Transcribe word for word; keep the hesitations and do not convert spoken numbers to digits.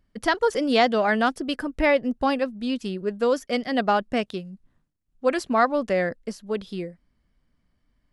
The temples in Yedo are not to be compared in point of beauty with those in and about Peking. What is marble there is wood here.